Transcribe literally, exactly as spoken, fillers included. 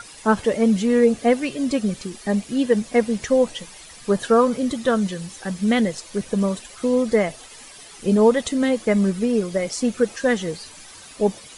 after enduring every indignity and even every torture, were thrown into dungeons and menaced with the most cruel death, in order to make them reveal their secret treasures, or